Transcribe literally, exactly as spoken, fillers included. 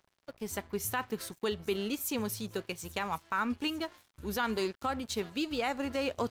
che se acquistate su quel bellissimo sito che si chiama Pumpling usando il codice V V Everyday